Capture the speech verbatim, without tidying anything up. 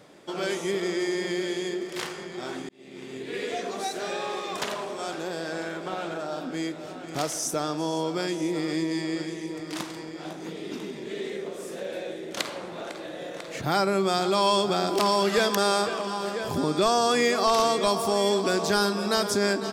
هستم و بگی کربلا برای من خدای آقا فوق جنت